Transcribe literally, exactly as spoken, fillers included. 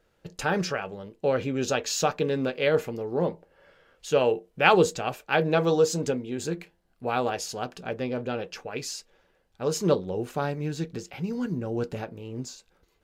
time traveling, or he was like sucking in the air from the room. So that was tough. I've never listened to music while I slept. I think I've done it twice. I listen to lo-fi music. Does anyone know what that means?